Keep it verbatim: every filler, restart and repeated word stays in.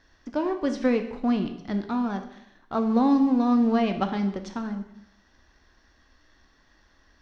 The garb was very quaint and odd, a long, long way behind the time.